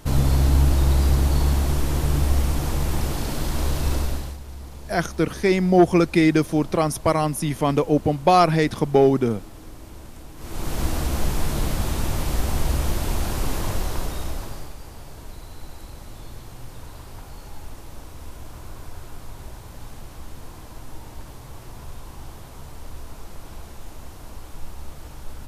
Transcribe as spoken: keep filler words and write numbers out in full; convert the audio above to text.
Echter geen mogelijkheden voor transparantie van de openbaarheid geboden.